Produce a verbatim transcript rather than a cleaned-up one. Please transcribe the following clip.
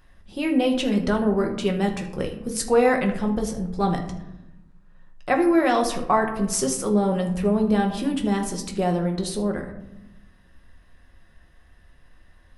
Here nature had done her work geometrically, with square and compass and plummet. Everywhere else her art consists alone in throwing down huge masses together in disorder.